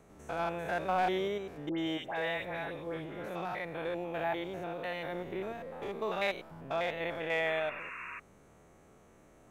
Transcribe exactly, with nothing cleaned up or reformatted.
Um, satu hari di tayangkan dipersembahkan kepada hari ini sampai yang kami terima cukup baik baik daripada